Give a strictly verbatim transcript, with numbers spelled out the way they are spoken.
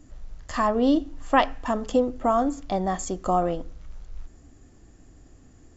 Curry Fried Pumpkin Prawns and Nasi Goreng